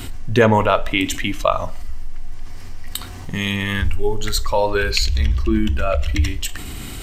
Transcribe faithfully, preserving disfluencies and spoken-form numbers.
demo.php file. And we'll just call this include.php.